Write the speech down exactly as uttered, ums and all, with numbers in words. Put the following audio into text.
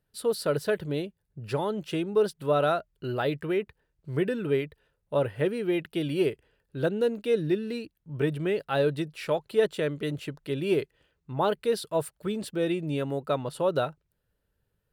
सौ सड़सठ में जॉन चेम्बर्स द्वारा लाइटवेट, मिडलवेट और हैवीवेट के लिए लंदन के लिल्ली ब्रिज में आयोजित शौकिया चैंपियनशिप के लिए मार्क्वेस ऑफ़ क्वींसबेरी नियमों का मसौदा